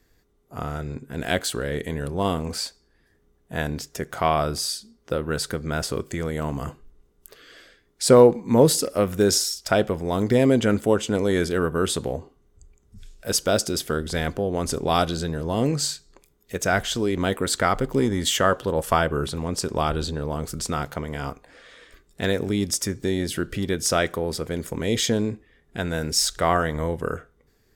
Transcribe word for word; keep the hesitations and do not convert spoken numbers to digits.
on an X-ray in your lungs and to cause the risk of mesothelioma. So most of this type of lung damage, unfortunately, is irreversible. Asbestos, for example, once it lodges in your lungs, it's actually microscopically these sharp little fibers, and once it lodges in your lungs, it's not coming out. And it leads to these repeated cycles of inflammation and then scarring over.